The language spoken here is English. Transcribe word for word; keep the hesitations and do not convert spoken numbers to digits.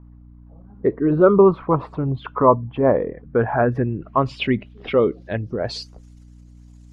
It resembles western scrub jay, but has an unstreaked throat and breast.